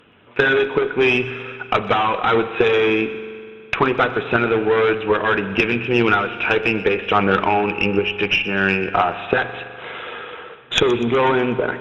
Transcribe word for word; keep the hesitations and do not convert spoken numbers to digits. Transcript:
fairly quickly. About, I would say, twenty-five percent of the words were already given to me when I was typing based on their own English dictionary uh, set. So we can go in back